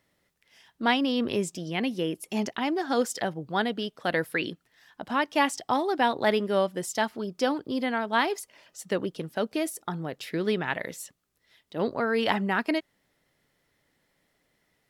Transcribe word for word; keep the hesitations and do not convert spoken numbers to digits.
My name is Deanna Yates, and I'm the host of Wanna Be Clutter-Free, a podcast all about letting go of the stuff we don't need in our lives so that we can focus on what truly matters. Don't worry, I'm not going to